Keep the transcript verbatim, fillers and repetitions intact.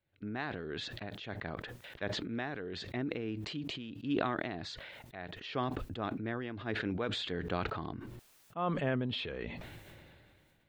matters at checkout. That's matters, M A T T E R S, at shop dot merriam dash webster dot com. I'm Ammon Shea.